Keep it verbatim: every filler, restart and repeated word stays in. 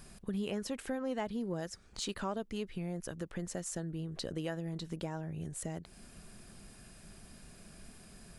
When he answered firmly that he was, she called up the appearance of the Princess Sunbeam to the other end of the gallery and said,